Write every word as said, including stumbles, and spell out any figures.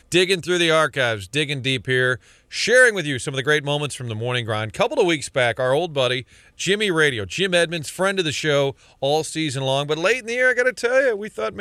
Digging through the archives, digging deep here, sharing with you some of the great moments from the morning grind. A couple of weeks back, our old buddy, Jimmy Radio, Jim Edmonds, friend of the show all season long. But late in the year, I got to tell you, we thought